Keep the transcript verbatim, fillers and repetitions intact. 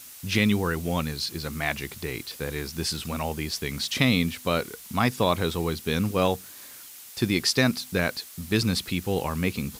January first is, is a magic date. That is, this is when all these things change. But my thought has always been, well, to the extent that business people are making